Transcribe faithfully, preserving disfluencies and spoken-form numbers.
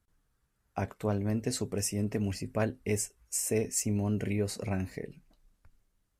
Actualmente su presidente municipal es C. Simón Ríos Rangel.